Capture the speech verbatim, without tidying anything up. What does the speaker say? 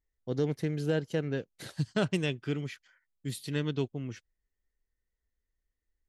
Adamı temizlerken de aynen kırmış. Üstüne mi dokunmuş?